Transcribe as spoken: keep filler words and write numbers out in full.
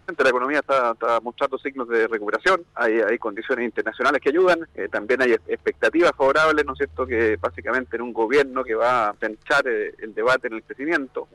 La economía está, está mostrando signos de recuperación, hay, hay condiciones internacionales que ayudan, eh, también hay expectativas favorables, ¿no es cierto?, que básicamente en un gobierno que va a centrar eh, el debate en el crecimiento.